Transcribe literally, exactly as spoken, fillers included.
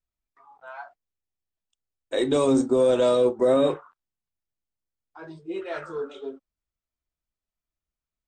They know what's going on, bro. I just did that to a nigga.